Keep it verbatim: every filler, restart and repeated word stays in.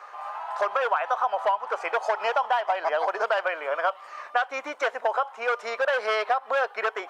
ทนไม่ไหวต้องเข้ามาฟ้องผู้ตัดสินว่าคนนี้ต้องได้ใบเหลืองคนนี้ต้องได้ใบเหลืองนะครับนาทีที่เจ็ดสิบหกครับ ที โอ ที ก็ได้เฮครับเมื่อกิรติ